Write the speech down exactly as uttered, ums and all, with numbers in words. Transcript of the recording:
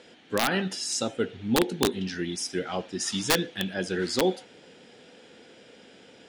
Bryant suffered multiple injuries throughout the season and as a result,